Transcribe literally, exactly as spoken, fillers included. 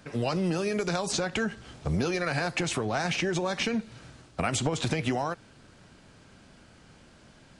One million to the health sector, a million and a half just for last year's election, and I'm supposed to think you aren't?